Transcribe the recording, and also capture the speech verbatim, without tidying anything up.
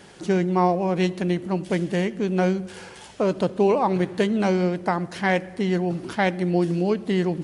chơi mau riêng cho nên Phnom Penh thế cứ nơi tụi tôi ăn mít tính nơi tam khai ti rùm khai thì mùi mùi ti rùm